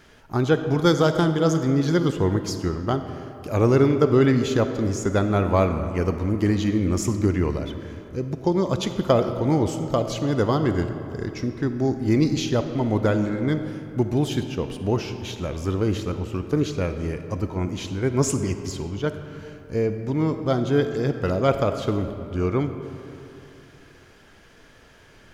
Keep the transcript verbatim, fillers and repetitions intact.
Ancak burada zaten biraz da dinleyicilere de sormak istiyorum ben. Aralarında böyle bir iş yaptığını hissedenler var mı? Ya da bunun geleceğini nasıl görüyorlar? E, bu konu açık bir konu olsun, tartışmaya devam edelim. E, çünkü bu yeni iş yapma modellerinin bu bullshit jobs, boş işler, zırva işler, osuruktan işler diye adı konan işlere nasıl bir etkisi olacak? E, bunu bence hep beraber tartışalım diyorum.